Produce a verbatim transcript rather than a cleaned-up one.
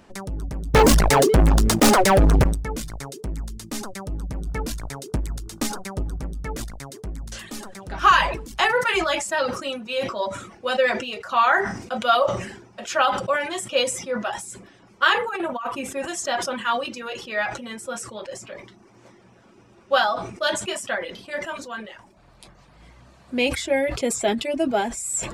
Hi! Everybody likes to have a clean vehicle, whether it be a car, a boat, a truck, or in this case, your bus. I'm going to walk you through the steps on how we do it here at Peninsula School District. Well, let's get started. Here comes one now. Make sure to center the bus.